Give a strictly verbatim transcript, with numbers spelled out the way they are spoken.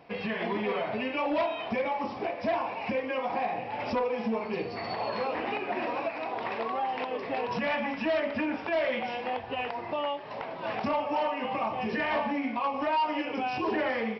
Where you at? And you know what? They don't respect talent. They never had it. So it is what it is. Jazzy J to the stage. Don't worry about this. Jazzy, I'm rallying the troops.